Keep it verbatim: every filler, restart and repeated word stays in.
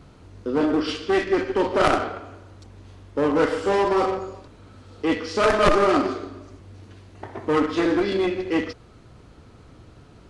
dhe mbështetje totale për reformat e kësaj majorancë, për qëndrimin e